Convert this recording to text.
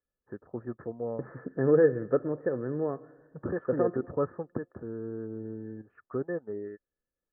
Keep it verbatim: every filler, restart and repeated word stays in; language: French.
C'est trop vieux pour moi. Ouais, je vais pas te mentir, même moi. Après, je crois qu'il y a deux trois sons peut-être euh, je connais, mais